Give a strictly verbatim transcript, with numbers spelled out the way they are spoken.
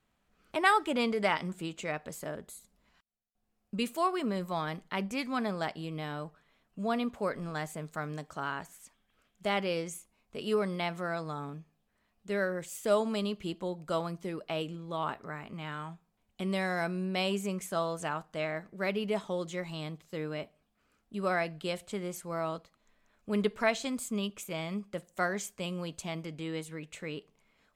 And I'll get into that in future episodes. Before we move on, I did want to let you know one important lesson from the class. That is that you are never alone. There are so many people going through a lot right now. And there are amazing souls out there ready to hold your hand through it. You are a gift to this world. When depression sneaks in, the first thing we tend to do is retreat.